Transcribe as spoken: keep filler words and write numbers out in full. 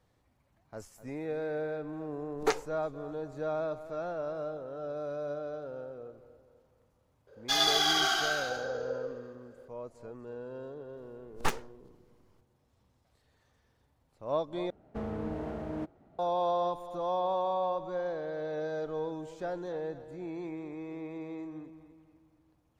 هستی موسی بن جعفر می نویسم فاطمه تا قیام آفتاب روشن دین